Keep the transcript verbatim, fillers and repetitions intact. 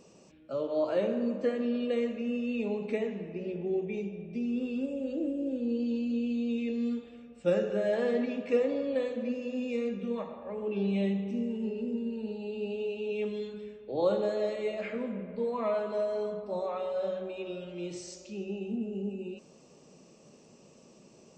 أرأيت الذي يكذب بالدين فذلك الذي يدع اليتيم ولا يحض على طعام المسكين.